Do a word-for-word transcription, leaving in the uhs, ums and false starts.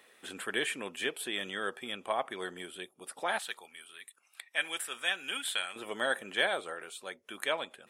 in traditional gypsy and European popular music with classical music, and with the then new sounds of American jazz artists like Duke Ellington.